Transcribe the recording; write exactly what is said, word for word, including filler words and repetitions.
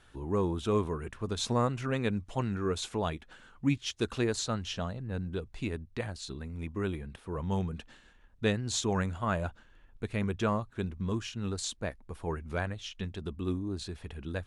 rose over it with a slanting and ponderous flight, reached the clear sunshine, and appeared dazzlingly brilliant for a moment, then, soaring higher, became a dark and motionless speck before it vanished into the blue as if it had left